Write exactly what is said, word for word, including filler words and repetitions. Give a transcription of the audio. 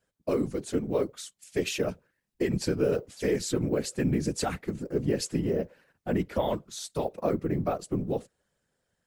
Overton, Wokes, Fisher into the fearsome West Indies attack of, of yesteryear, and he can't stop opening batsmen waft.